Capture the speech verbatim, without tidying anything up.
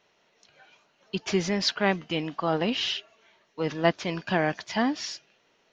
It is inscribed in Gaulish with Latin characters.